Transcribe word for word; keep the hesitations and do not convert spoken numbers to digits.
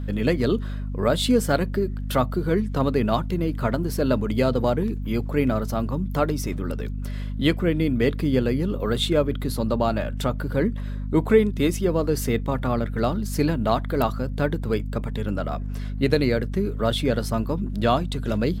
இந்நிலையில் ரஷ்ய சரக்கு ட்ரக்குகள் தமது நாட்டினை கடந்து செல்ல முடியாதவாறு யுக்ரைன் அரசாங்கம் தடை செய்துள்ளது. யுக்ரைனின் மேற்கு எல்லையில் ரஷ்யாவிற்கு சொந்தமான ட்ரக்குகள் உக்ரைன் தேசியவாத செயற்பாட்டாளர்களால் சில நாட்களாக தடுத்து வைக்கப்பட்டிருந்தன. இதனையடுத்து ரஷ்ய அரசாங்கம் ஞாயிற்றுக்கிழமை